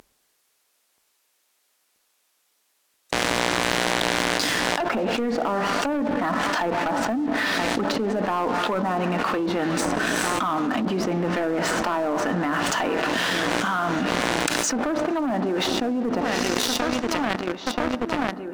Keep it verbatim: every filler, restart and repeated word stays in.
Okay, here's our third math type lesson, which is about formatting equations um, and using the various styles in math type. Um, so first thing I want to do is show you the difference. Show you the difference. Show you the difference.